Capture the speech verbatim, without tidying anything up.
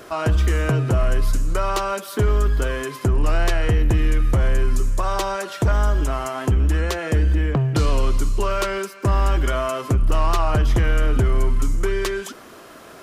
Дай себя всю, taste the lady, face запачкан, на нем дети. Dirty place на грязной тачке, люблю бич.